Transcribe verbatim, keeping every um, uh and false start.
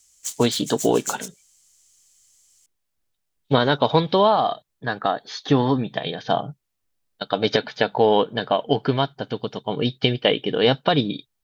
美味しいとこ多いからね。まあなんか本当は、なんか秘境みたいなさ、なんかめちゃくちゃこう、なんか奥まったとことかも行ってみたいけど、やっぱり